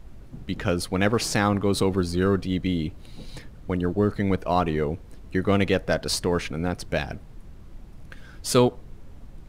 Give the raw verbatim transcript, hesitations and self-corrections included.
because whenever sound goes over zero D B, when you're working with audio, you're going to get that distortion, and that's bad. So